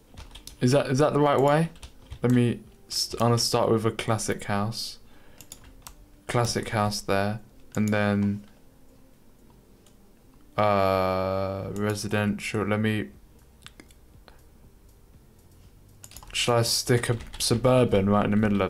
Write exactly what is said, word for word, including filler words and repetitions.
Is that is that the right way? Let me. I'm gonna start with a classic house. Classic house there, and then uh, residential. Let me. Shall I stick a suburban right in the middle of